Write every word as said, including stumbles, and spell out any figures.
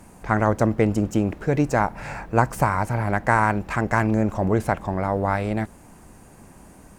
ทางเราจำเป็นจริงๆเพื่อที่จะรักษาสถานการณ์ทางการเงินของบริษัทของเราไว้นะ